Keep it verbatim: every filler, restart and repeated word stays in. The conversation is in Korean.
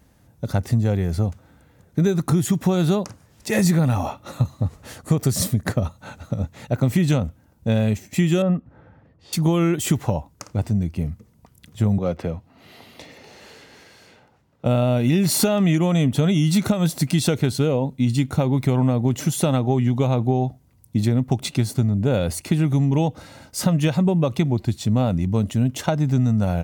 같은 자리에서. 근데 그 슈퍼에서 재즈가 나와. 그거 어떻습니까? 약간 퓨전. 네, 퓨전 시골 슈퍼 같은 느낌. 좋은 것 같아요. 아, 일삼일오 님, 저는 이직하면서 듣기 시작했어요. 이직하고 결혼하고 출산하고 육아하고 이제는 복직해서 듣는데 스케줄 근무로 삼 주에 한 번밖에 못 듣지만 이번 주는 차디 듣는 날